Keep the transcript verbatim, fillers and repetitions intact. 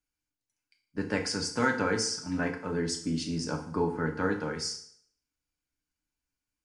The Texas tortoise, unlike other species of gopher tortoise,